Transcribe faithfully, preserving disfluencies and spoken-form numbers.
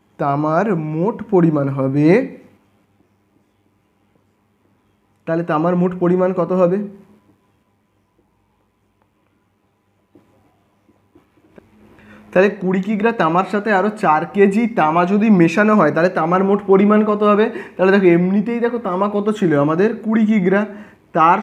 তামার মোট পরিমাণ হবে, তাহলে তামার মোট পরিমাণ কত হবে? তাহলে কুড়ি কিগ্রা তামার সাথে আরও চার কেজি তামা যদি মেশানো হয় তাহলে তামার মোট পরিমাণ কত হবে? তাহলে দেখো এমনিতেই দেখো তামা কত ছিল আমাদের কুড়ি কিগ্রা, তার